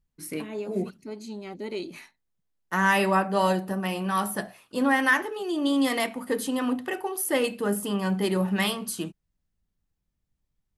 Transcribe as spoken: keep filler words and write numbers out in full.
Você Ai, eu vi curte? todinha, adorei. Ah, eu adoro também. Nossa, e não é nada menininha, né? Porque eu tinha muito preconceito assim anteriormente.